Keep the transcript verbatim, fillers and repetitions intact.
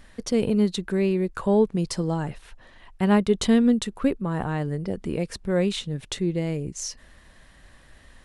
in a degree recalled me to life, and I determined to quit my island at the expiration of two days.